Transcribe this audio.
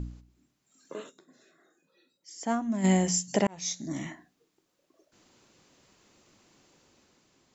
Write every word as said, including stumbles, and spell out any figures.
самое страшное